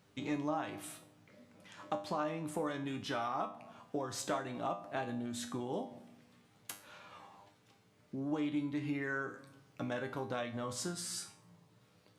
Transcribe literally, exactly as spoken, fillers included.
in life. Applying for a new job or starting up at a new school. Waiting to hear a medical diagnosis.